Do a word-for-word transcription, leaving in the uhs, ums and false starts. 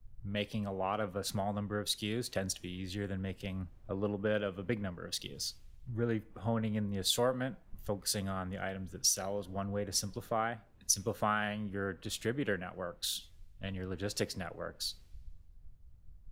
making a lot of a small number of S K Us tends to be easier than making a little bit of a big number of S K Us. Really honing in the assortment, focusing on the items that sell is one way to simplify. It's simplifying your distributor networks and your logistics networks.